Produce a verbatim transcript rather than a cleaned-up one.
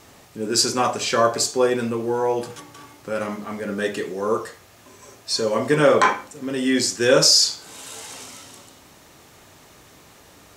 You know, this is not the sharpest blade in the world, but I'm, I'm going to make it work. So I'm going to I'm going to use this